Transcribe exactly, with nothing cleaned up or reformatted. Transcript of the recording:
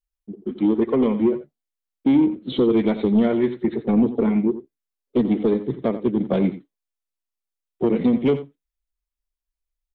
respectivos de Colombia y sobre las señales que se están mostrando en diferentes partes del país. Por ejemplo,